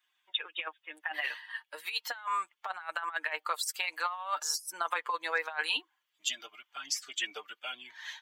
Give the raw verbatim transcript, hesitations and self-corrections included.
udział w tym panelu. Witam pana Adama Gajkowskiego z Nowej Południowej Walii. Dzień dobry Państwu, dzień dobry Pani.